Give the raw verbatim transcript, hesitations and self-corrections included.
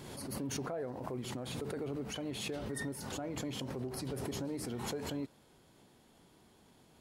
W związku z tym szukają okoliczności do tego, żeby przenieść się, powiedzmy, z przynajmniej częścią produkcji w bezpieczne miejsce, żeby przenieść